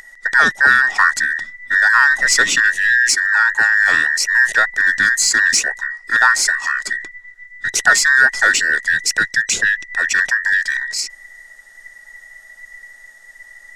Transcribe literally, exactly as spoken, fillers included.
Uncoordinated. In the harmful session of using ongoing names moved up in a dense semi-slopper, it isolated, expressing their pleasure at the expected treat by gentle greetings.